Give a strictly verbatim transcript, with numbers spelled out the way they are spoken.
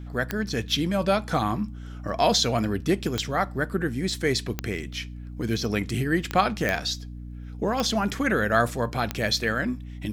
records at gmail dot com or also on the Ridiculous Rock Record Reviews Facebook page, where there's a link to hear each podcast. We're also on Twitter at R four Podcast Aaron and